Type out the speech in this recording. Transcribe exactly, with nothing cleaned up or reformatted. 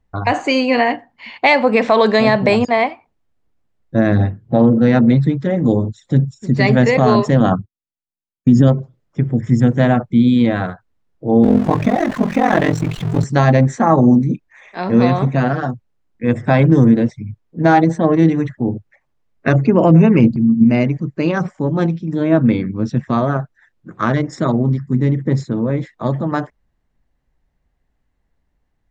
Ah, Facinho, né? É, porque falou é ganhar bem, fácil. né? É, falou ganhar bem, tu entregou. Se tu, se tu Já tivesse falado, sei entregou. lá, fisio, tipo, fisioterapia, ou qualquer, qualquer área, assim, que fosse da área de saúde, eu ia Aham. ficar, eu ia ficar em dúvida, assim. Na área de saúde, eu digo, tipo, é porque, obviamente, médico tem a fama de que ganha bem. Você fala, área de saúde, cuida de pessoas, automaticamente